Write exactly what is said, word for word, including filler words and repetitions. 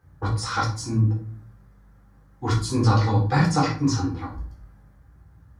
утас харцанд өртсөн залуу байцаалтан сандрав.